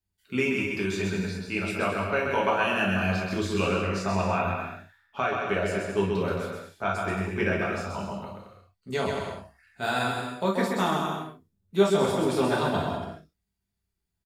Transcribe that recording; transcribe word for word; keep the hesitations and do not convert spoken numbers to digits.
linkittyy sinne, että kiinnosti alkaa pekkoa vähän enemmän ja sitten Jussilla oli jotenkin samanlainen haippi ja sitten tuntuu, että päästiin niin pidetään tässä homman. Joo. Äh, oikeastaan, jos olisi tullut sellainen havainto,